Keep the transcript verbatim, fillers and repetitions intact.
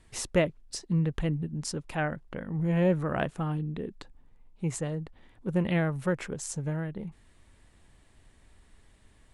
respect independence of character wherever I find it," he said, with an air of virtuous severity.